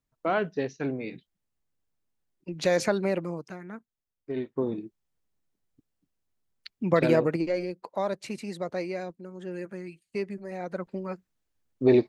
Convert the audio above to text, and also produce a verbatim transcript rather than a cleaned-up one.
का जैसलमेर। जैसलमेर में होता है ना। बिल्कुल। बढ़िया चलो। बढ़िया, ये एक और अच्छी चीज बताइए आपने मुझे, ये भाई ये भी मैं याद रखूंगा। बिल्कुल।